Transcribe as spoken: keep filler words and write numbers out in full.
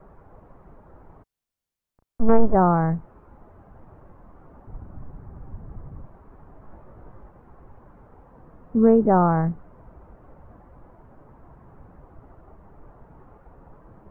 radar, radar.